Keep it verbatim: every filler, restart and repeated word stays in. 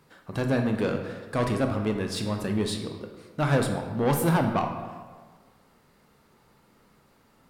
它在那个高铁站旁边的星光三月是有的。那还有什么摩斯汉堡？